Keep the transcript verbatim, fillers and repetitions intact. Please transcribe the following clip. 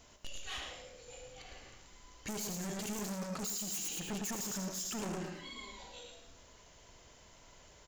Песня отрезала косички, прическа отстой.